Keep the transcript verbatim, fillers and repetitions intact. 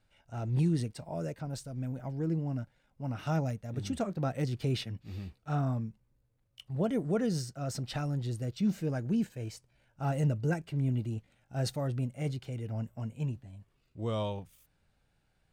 uh, music to all that kind of stuff, man. We, I really want to want to highlight that. Mm-hmm. But you talked about education. Mm-hmm. Um, what are, what is uh, some challenges that you feel like we faced uh, in the Black community uh, as far as being educated on on anything? Well,